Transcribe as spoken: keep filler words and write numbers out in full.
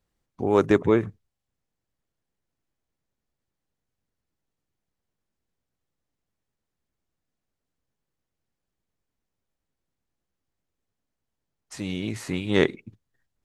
Pô, depois. Sim, sim.